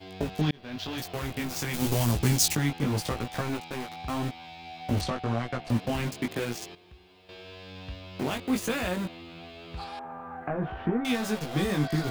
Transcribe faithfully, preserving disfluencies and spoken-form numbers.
Hopefully, eventually, Sporting Kansas City will go on a win streak and we'll start to turn this thing around. And we'll start to rack up some points because, like we said, as shitty as it's been through the